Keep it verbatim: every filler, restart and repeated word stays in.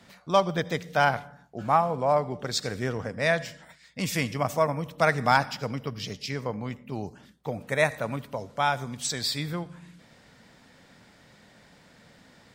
Logo detectar o mal, logo prescrever o remédio, enfim, de uma forma muito pragmática, muito objetiva, muito concreta, muito palpável, muito sensível.